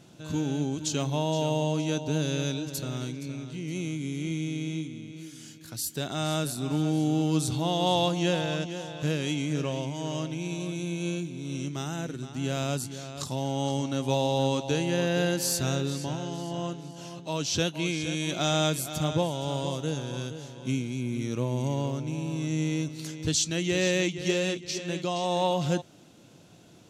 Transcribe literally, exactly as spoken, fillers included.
کوچه های دلتنگی، خسته از روزهای حیرانی، مردی از خانواده سلمان، عاشقی از تبار ایرانی، تشنه یک نگاه